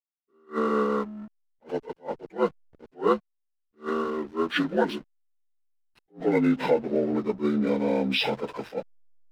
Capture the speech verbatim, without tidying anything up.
אתה טועה, אתה טועה, והם שילמו על זה. קודם כל אני איתך דרור לגבי עניין המשחק התקפה.